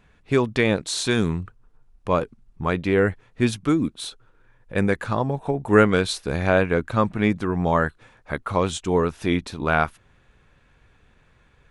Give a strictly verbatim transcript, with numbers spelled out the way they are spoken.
He'll dance soon, but, my dear, his boots." And the comical grimace that had accompanied the remark had caused Dorothy to laugh.